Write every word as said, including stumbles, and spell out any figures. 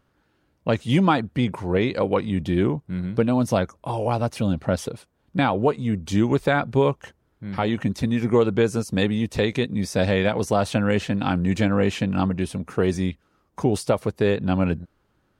Like, you might be great at what you do, mm-hmm. but no one's like, oh, wow, that's really impressive. Now, what you do with that book, mm-hmm. how you continue to grow the business, maybe you take it and you say, hey, that was last generation, I'm new generation, and I'm going to do some crazy cool stuff with it, and I'm going to